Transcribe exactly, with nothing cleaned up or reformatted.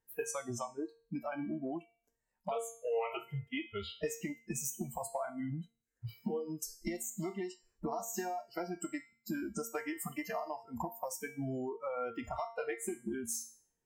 Fässer gesammelt mit einem U-Boot. Was, oh, das klingt episch. Es klingt, es ist unfassbar ermüdend. Und jetzt wirklich, du hast ja, ich weiß nicht, ob du das bei, von G T A noch im Kopf hast, wenn du äh, den Charakter wechseln willst,